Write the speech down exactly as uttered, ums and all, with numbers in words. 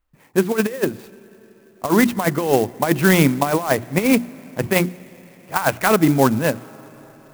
This is what it is. I'll reach my goal, my dream, my life. Me, I think, God, it's got to be more than this.